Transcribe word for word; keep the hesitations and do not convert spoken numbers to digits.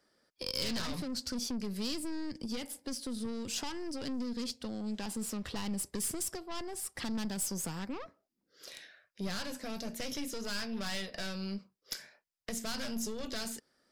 in genau. Anführungsstrichen gewesen. Jetzt bist du so schon so in die Richtung, dass es so ein kleines Business geworden ist. Kann man das so sagen? Ja, das kann man tatsächlich so sagen, weil ähm, es war dann so, dass